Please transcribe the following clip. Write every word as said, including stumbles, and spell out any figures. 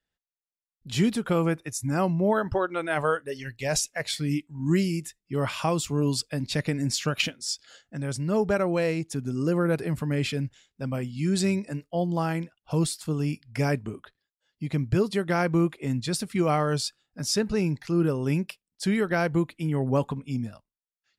Due to COVID, it's now more important than ever that your guests actually read your house rules and check-in instructions. And there's no better way to deliver that information than by using an online Hostfully guidebook. You can build your guidebook in just a few hours and simply include a link to your guidebook in your welcome email.